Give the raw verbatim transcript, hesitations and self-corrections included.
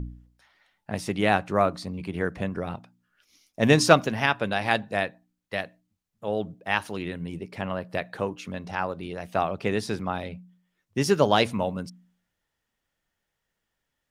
And I said, yeah, drugs. And you could hear a pin drop. And then something happened. I had that, that old athlete in me, that kind of like that coach mentality. I thought, okay, this is my, these are the life moments.